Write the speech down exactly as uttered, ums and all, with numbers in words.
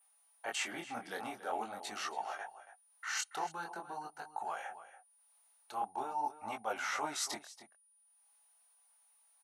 Очевидно, для них довольно тяжелое. Что бы это было такое? То был небольшой стек...